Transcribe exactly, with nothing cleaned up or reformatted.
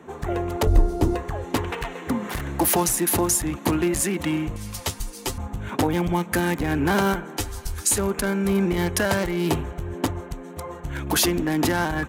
Kufosi fosi kulizidi, oya mwaka jana, sio utani ni hatari, kushinda njaa